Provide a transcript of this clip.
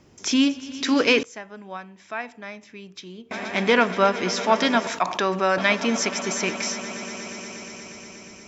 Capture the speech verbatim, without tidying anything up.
T two eight seven one five nine three G and date of birth is fourteenth of October nineteen sixty-six.